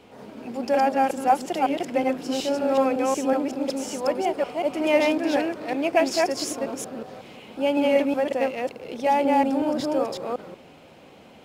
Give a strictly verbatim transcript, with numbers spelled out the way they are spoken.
Буду рада завтра или когда-нибудь еще, но не сегодня, потому что сегодня это неожиданно. Мне кажется, что я не верю в это. Я не думала, что